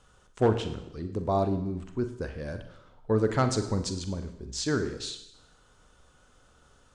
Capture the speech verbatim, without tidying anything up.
Fortunately, the body moved with the head, or the consequences might have been serious.